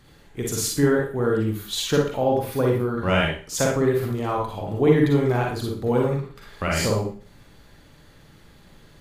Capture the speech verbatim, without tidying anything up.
It's a spirit where you've stripped all the flavor, right. separated from the alcohol. And the way you're doing that is with boiling. Right. So